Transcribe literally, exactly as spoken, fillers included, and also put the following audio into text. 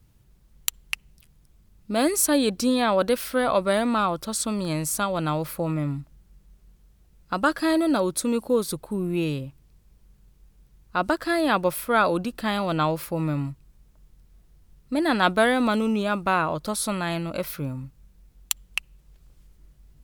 Mensah yɛ din a wɔde frɛ ɔbarima a ɔtɔ so mmiɛnsa wɔ n'awofomma mu. Abakan no na otumi kɔɔ sukuu wieɛ. Abakan yɛ abofra a odi kan wɔ n'awofomma mu. Me na n'abarima no nuaba a ɔtɔ so nan no afiri mu.